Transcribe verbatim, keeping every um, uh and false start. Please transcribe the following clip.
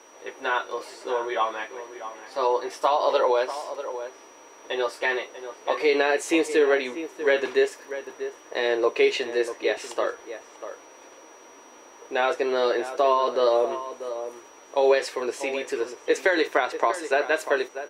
If not, it'll, it'll read automatically. So install other O S, and you'll scan it. Okay, now it seems to already read the disk, and location disk, yes, start. Now it's gonna install the um, O S from the C D to the. It's fairly fast process. That that's fairly.